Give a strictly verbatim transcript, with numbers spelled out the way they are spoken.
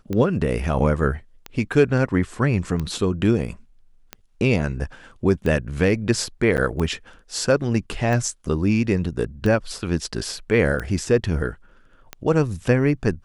One day, however, he could not refrain from so doing, and, with that vague despair which suddenly cast the lead into the depths of its despair, he said to her, "What a very pathetic